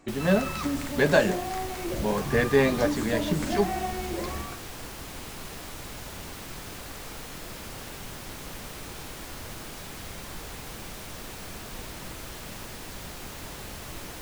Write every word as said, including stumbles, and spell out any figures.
요즘에는 매달려. 뭐 대대행같이 그냥 힘 쭉.